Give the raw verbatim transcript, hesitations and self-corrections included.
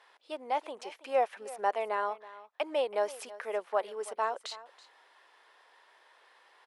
He had nothing to fear from his mother now, and made no secret of what he was about.